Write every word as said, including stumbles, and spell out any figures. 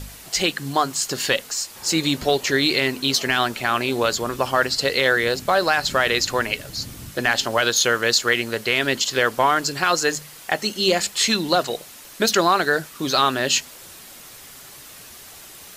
take months to fix. C V Poultry in eastern Allen County was one of the hardest hit areas by last Friday's tornadoes. The National Weather Service rating the damage to their barns and houses at the E F two level. Mister Loniger, who's Amish,